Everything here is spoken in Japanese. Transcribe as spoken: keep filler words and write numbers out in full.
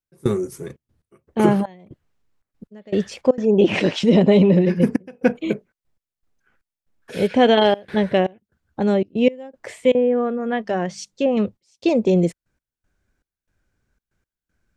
そうなんですね。あ、はい。なんか一個人で行くわけではないのでね。え、ただ、なんか、あの、留学生用のなんか試験、試験って言うんです